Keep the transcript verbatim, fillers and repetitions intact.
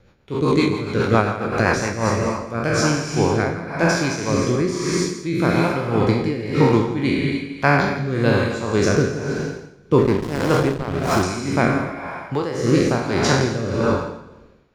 Tố tụng Tập đoàn Vận tải Sài Gòn và taxi của hãng Taxi Sài Gòn Tourist vi phạm lắp đồng hồ tính tiền không đúng quy định, tăng mười lần so với giá thực. Tổ kiểm tra đã lập biên bản xử lý vi phạm, mỗi tài xế bị phạt bảy trăm nghìn đồng.